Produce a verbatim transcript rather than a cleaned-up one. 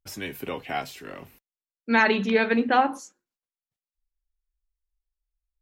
assassinate Fidel Castro. Maddie, do you have any thoughts?